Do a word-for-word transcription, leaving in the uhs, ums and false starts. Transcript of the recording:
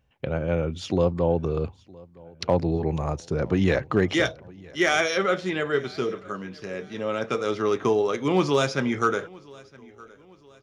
And I, and I just loved all the all the little nods to that. But yeah, great. Yeah, yeah, yeah. I've seen every episode of Herman's Head, you know, and I thought that was really cool. Like, when was the last time you heard a